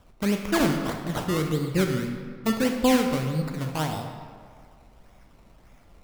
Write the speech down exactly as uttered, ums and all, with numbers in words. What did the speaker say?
when the prince, as he had been bidden, entered boldly into the hall.